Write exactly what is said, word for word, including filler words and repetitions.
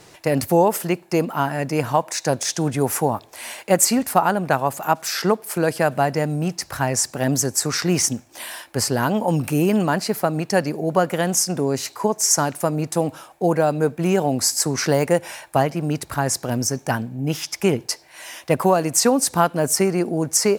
Der Entwurf liegt dem A R D-Hauptstadtstudio vor. Er zielt vor allem darauf ab, Schlupflöcher bei der Mietpreisbremse zu schließen. Bislang umgehen manche Vermieter die Obergrenzen durch Kurzzeitvermietung oder Möblierungszuschläge, weil die Mietpreisbremse dann nicht gilt. Der Koalitionspartner C D U C